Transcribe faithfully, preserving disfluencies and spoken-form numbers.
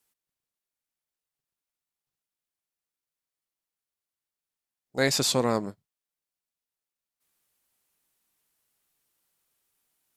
Neyse sor abi.